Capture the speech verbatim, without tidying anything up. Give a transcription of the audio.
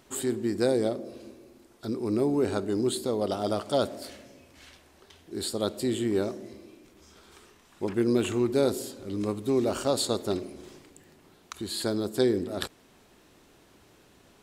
في البداية أن أنوه بمستوى العلاقات الاستراتيجية وبالمجهودات المبذولة خاصة في السنتين الأخيرة